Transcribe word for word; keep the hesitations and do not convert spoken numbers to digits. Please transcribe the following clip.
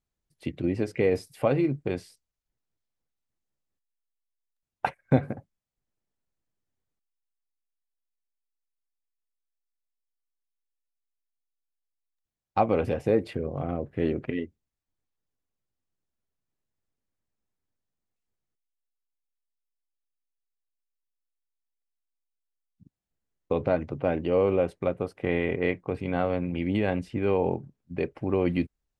Si tú dices que es fácil, pues ah, pero se has hecho. Ah, ok, ok. Total, total. Yo los platos que he cocinado en mi vida han sido de puro YouTube.